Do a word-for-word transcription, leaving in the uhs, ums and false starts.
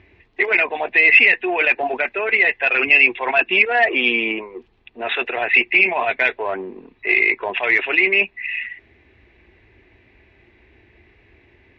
Y bueno, como te decía, estuvo la convocatoria, esta reunión informativa, y nosotros asistimos acá con, eh, con Fabio Follini.